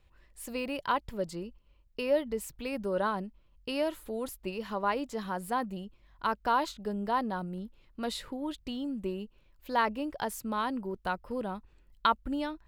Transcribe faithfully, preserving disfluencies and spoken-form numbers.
ਸਵੇਰੇ ਅੱਠ ਵਜੇ ਏਅਰ ਡਿਸਪਲੇ ਦੌਰਾਨ ਏਅਰ ਫੋਰਸ ਦੇ ਹਵਾਈ ਜਹਾਜ਼ਾਂ ਦੀ ਆਕਾਸ਼ ਗੰਗਾ ਨਾਮੀ ਮਸ਼ਹੂਰ ਟੀਮ ਦੇ ਫ਼ਲੈਗਿੰਗ ਅਸਮਾਨ ਗੋਤਾਖੋਰਾਂ ਆਪਣੀਆਂ